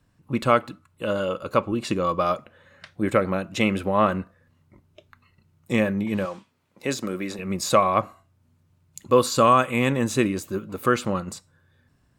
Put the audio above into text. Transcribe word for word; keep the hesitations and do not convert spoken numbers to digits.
We talked uh, a couple weeks ago about, we were talking about James Wan and, you know, his movies. I mean, Saw, both Saw and Insidious, the, the first ones,